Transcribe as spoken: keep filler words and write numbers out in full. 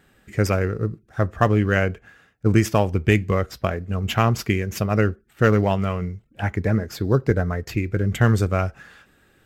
because I have probably read at least all of the big books by Noam Chomsky and some other fairly well-known academics who worked at M I T. But in terms of a